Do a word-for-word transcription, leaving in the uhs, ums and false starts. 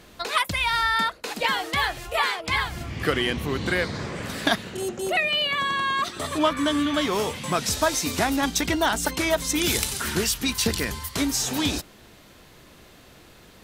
Korean food trip. Korea! Huwag nang lumayo. Mag-spicy Gangnam Chicken na sa K F C. Crispy chicken in sweet.